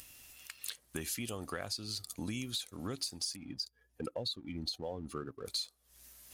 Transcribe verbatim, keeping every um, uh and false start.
They feed on grasses, leaves, roots, and seeds, and also eating small invertebrates.